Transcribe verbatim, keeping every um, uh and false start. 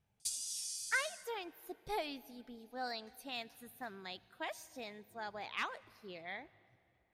I don't suppose you'd be willing to answer some of my questions while we're out here?